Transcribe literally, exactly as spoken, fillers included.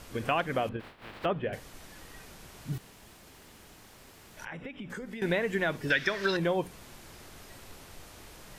when talking about this subject. I think he could be the manager now because I don't really know if